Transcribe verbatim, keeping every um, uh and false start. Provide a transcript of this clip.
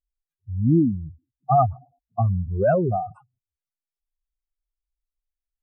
U, a, umbrella.